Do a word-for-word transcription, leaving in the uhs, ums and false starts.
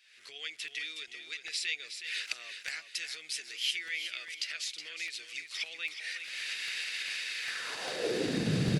going to do in the witnessing of uh, baptisms and the hearing of testimonies of you calling